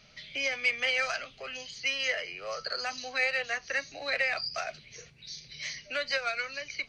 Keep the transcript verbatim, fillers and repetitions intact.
Y a mí me llevaron con Lucía y otras, las mujeres, las tres mujeres aparte. Nos llevaron al